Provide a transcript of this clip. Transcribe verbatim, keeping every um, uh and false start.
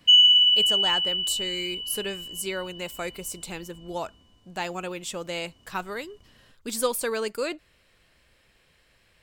it's allowed them to sort of zero in their focus in terms of what they want to ensure they're covering, which is also really good.